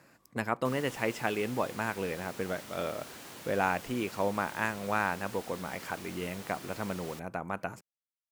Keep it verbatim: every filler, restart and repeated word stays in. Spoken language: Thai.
นะครับตรงนี้จะใช้ challenge บ่อยมากเลยนะครับเป็นแบบเออเวลาที่เขามาอ้างว่านะบทกฎหมายขัดหรือแย้งกับรัฐธรรมนูญนะตามมาตรา